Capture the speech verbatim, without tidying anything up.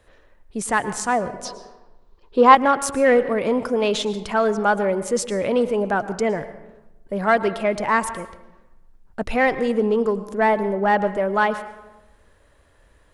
He sat in silence. He had not spirit or inclination to tell his mother and sister anything about the dinner. They hardly cared to ask it. Apparently, the mingled thread in the web of their life